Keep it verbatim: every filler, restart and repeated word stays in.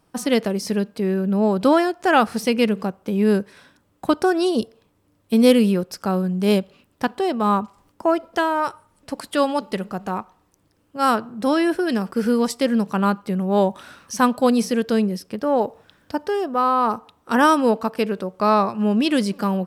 忘れたりするっていうのをどうやったら防げるかっていうことにエネルギーを使うんで、例えばこういった特徴を持ってる方がどういうふうな工夫をしてるのかなっていうのを参考にするといいんですけど、例えばアラームをかけるとか、もう見る時間を